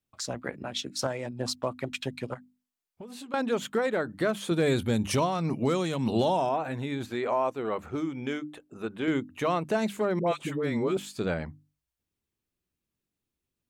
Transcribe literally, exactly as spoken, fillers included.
books I've written, I should say, and this book in particular. Well, this has been just great. Our guest today has been John William Law, and he's the author of Who Nuked the Duke. John, thanks very much for being with us today.